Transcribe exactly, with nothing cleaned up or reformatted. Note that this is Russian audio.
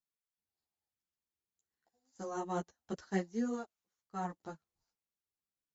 Салават подходила в Карпа.